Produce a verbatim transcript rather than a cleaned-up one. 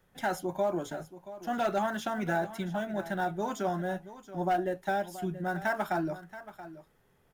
کسب و کار باشد، چون داده ها نشان می‌دهد تیم‌های متنوع و جامع مولدتر، سودمندتر و خلاق‌تر